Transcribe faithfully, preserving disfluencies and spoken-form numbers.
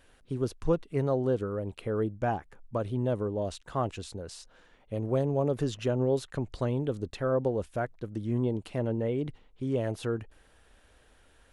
He was put in a litter and carried back, but he never lost consciousness. And when one of his generals complained of the terrible effect of the Union cannonade, he answered,